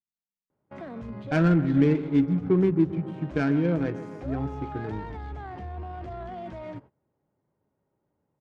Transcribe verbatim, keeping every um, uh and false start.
Alain Dumay est diplômé d'études supérieures et sciences économiques.